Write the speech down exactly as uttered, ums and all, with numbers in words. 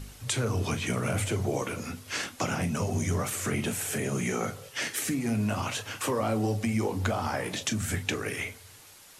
Tell what you're after, Warden, but I know you're afraid of failure. Fear not, for I will be your guide to victory.